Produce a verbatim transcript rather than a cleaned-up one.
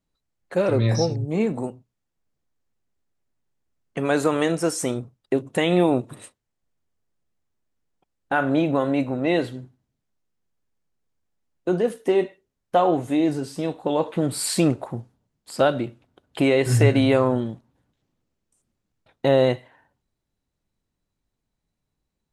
Cara, Também é assim. comigo é mais ou menos assim. Eu tenho amigo, amigo mesmo. Eu devo ter, talvez, assim, eu coloque uns cinco, sabe? Que aí Uhum. seriam. é,